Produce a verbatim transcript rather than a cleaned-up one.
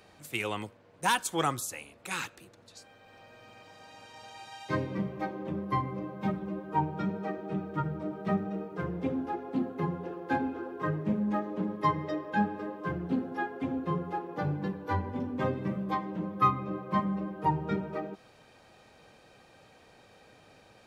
feel him. That's what I'm saying. God, people just...